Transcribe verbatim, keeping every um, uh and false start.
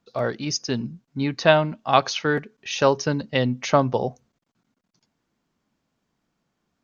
are Easton, Newtown, Oxford, Shelton and Trumbull.